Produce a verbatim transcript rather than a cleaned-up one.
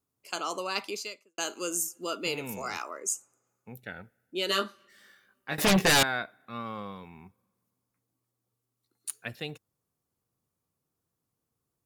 cut all the wacky shit, because that was what made mm. it four hours. Okay. You know? I think that, um, I think